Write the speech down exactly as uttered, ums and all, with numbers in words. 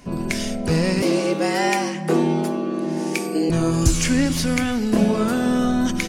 Baby, no trips around the world,